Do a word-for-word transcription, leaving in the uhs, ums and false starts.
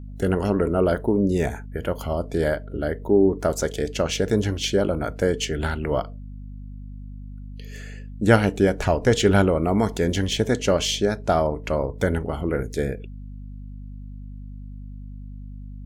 thì nó không được nó lại cú nhẹ để nó khó thì lại cú tạo ra cái trò xe tên trong xe là nó tê chữ là lụa do hai thì thảo tê chữ là lụa nó mà kiến trong xe tê trò xe tàu trò tên nó không được chế